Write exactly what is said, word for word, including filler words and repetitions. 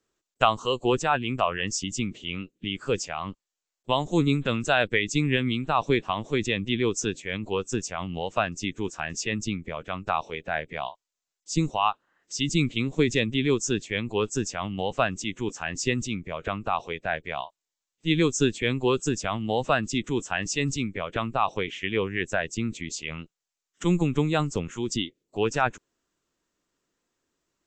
党和国家领导人习近平、李克强、王沪宁等在北京人民大会堂会见第六次全国自强模范暨助残先进表彰大会代表。新华，习近平会见第六次全国自强模范暨助残先进表彰大会代表。第六次全国自强模范暨助残先进表彰大会十六日在京举行。中共中央总书记、国家主